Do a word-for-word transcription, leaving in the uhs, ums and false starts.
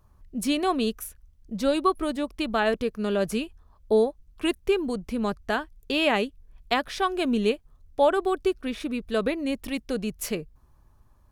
Genomics, জৈব প্রযুক্তি biotechnology ও কৃত্রিম বুদ্ধিমত্তা এআই একসঙ্গে মিলে পরবর্তী কৃষি বিপ্লবের নেতৃত্ব দিচ্ছে।